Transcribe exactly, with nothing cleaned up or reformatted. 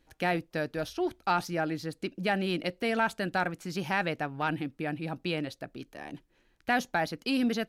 käyttäytyä suht asiallisesti ja niin, ettei lasten tarvitsisi hävetä vanhempiaan ihan pienestä pitäen. Täyspäiset ihmiset